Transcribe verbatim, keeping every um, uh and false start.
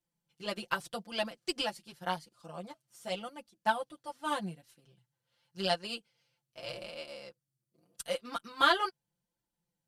Δηλαδή αυτό που λέμε, την κλασική φράση χρόνια, θέλω να κοιτάω το ταβάνι ρε φίλε. Δηλαδή, ε, ε, μ- μάλλον